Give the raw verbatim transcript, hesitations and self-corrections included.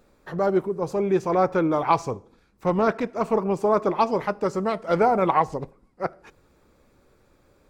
أحبابي كنت أصلي صلاة العصر، فما كنت أفرغ من صلاة العصر حتى سمعت أذان العصر